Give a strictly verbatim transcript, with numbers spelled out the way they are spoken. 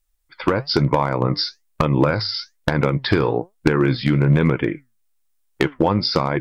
threats and violence, unless and until there is unanimity. If one side